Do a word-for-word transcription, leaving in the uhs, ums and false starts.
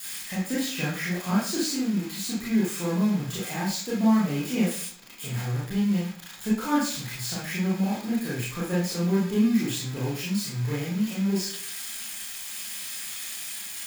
At this juncture, Aunt Cecilia disappeared for a moment to ask the barmaid if, in her opinion, the constant consumption of malt liquors prevents a more dangerous indulgence in brandy and whiskey.